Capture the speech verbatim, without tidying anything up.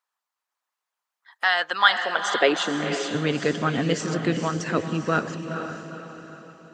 Uh, the mindful masturbation is a really good one, and this is a good one to help you work through